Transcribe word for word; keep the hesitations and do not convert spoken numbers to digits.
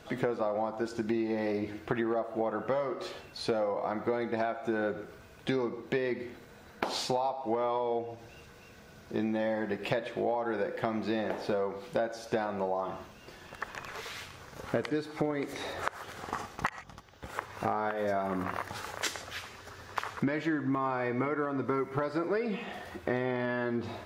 because I want this to be a pretty rough water boat. So I'm going to have to do a big slop well in there to catch water that comes in. So that's down the line. At this point, I um, measured my motor on the boat presently, and